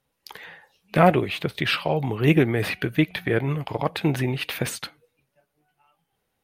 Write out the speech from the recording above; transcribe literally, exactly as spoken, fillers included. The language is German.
Dadurch, dass die Schrauben regelmäßig bewegt werden, rotten sie nicht fest.